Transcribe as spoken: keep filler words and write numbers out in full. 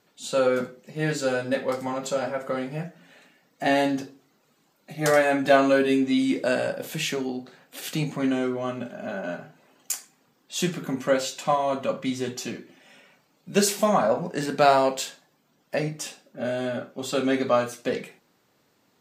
So here's a network monitor I have going here, and here I am downloading the uh, official fifteen point oh one uh, super compressed tar dot b z two. This file is about eight uh, or so megabytes big.